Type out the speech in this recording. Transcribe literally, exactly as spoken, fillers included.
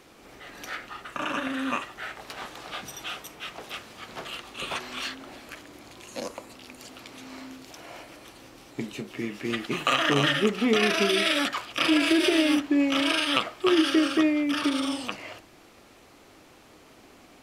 Who's your baby? Who's your baby? Who's your baby? Who's your baby?